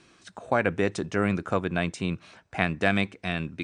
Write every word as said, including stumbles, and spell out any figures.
quite a bit during the COVID nineteen pandemic, and